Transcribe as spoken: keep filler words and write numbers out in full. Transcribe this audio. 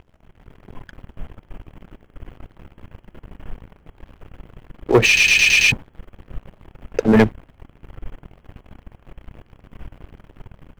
وش تمام.